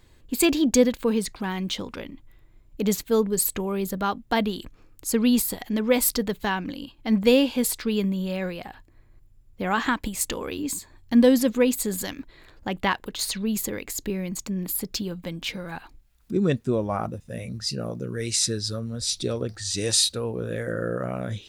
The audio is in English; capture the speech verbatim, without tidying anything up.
He said he did it for his grandchildren. It is filled with stories about Buddy, Sarisa, and the rest of the family, and their history in the area. There are happy stories, and those of racism, like that which Sarisa experienced in the city of Ventura. We went through a lot of things. You know, the racism still exists over there. Uh,